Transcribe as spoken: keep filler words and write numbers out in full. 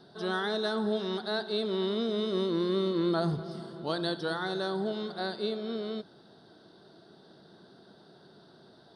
نجعلهم أئمة ونجعلهم أئمة